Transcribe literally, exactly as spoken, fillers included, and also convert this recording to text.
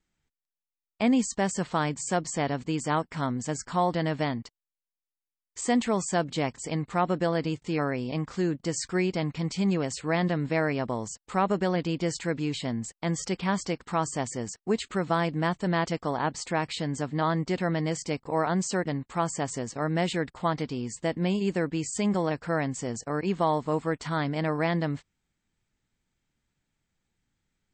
Any specified subset of these outcomes is called an event. Central subjects in probability theory include discrete and continuous random variables, probability distributions, and stochastic processes, which provide mathematical abstractions of non-deterministic or uncertain processes or measured quantities that may either be single occurrences or evolve over time in a random